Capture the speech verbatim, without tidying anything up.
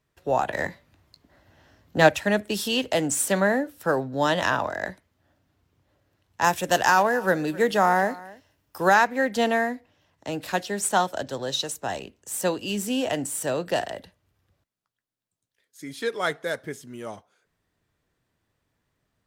water. Now turn up the heat and simmer for one hour. After that hour, remove your jar, grab your dinner, and cut yourself a delicious bite. So easy and so good. See, shit like that pisses me off.